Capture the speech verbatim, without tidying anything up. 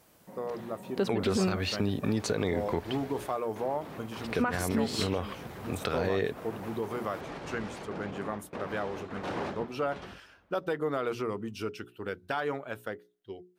Das, oh, das habe ich nie, nie zu Ende geguckt. Ich glaube, wir haben nur noch drei. Czymś, co będzie wam sprawiało, że będzie dobrze. Dlatego należy robić rzeczy, które dają efekt tu